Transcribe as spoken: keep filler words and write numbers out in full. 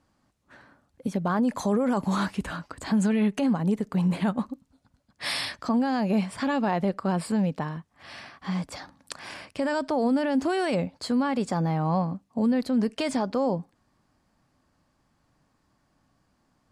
이제 많이 걸으라고 하기도 하고 잔소리를 꽤 많이 듣고 있네요. 건강하게 살아봐야 될 것 같습니다. 아, 참. 게다가 또 오늘은 토요일, 주말이잖아요. 오늘 좀 늦게 자도